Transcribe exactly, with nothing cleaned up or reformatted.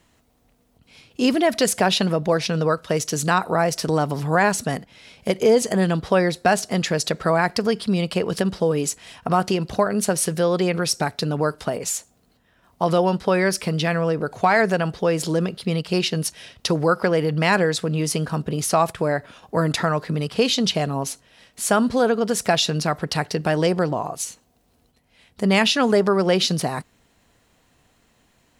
Even if discussion of abortion in the workplace does not rise to the level of harassment, it is in an employer's best interest to proactively communicate with employees about the importance of civility and respect in the workplace. Although employers can generally require that employees limit communications to work-related matters when using company software or internal communication channels, some political discussions are protected by labor laws. The National Labor Relations Act